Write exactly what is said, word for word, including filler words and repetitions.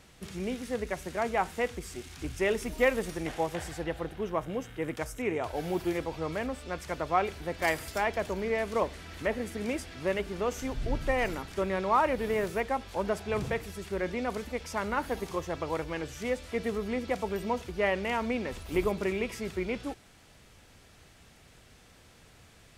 Κυνήγησε δικαστικά για αθέτηση. Η Chelsea κέρδισε την υπόθεση σε διαφορετικούς βαθμούς και δικαστήρια. Ο Μούτου είναι υποχρεωμένος να της καταβάλει δεκαεπτά εκατομμύρια ευρώ. Μέχρι στιγμής δεν έχει δώσει ούτε ένα. Τον Ιανουάριο του δύο χιλιάδες δέκα, όντας πλέον παίκτης της Φιωρεντίνα, βρέθηκε ξανά θετικός σε απαγορευμένες ουσίες και του επιβλήθηκε αποκλεισμός για εννέα μήνες. Λίγο πριν λήξει η ποινή του,